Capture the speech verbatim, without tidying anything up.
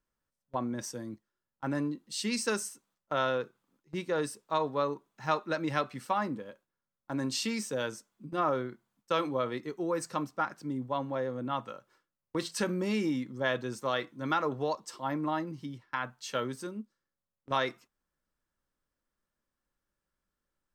one missing. And then she says, uh, he goes, oh, well, help, let me help you find it. And then she says, no, don't worry. It always comes back to me one way or another, which to me read as like, no matter what timeline he had chosen, like,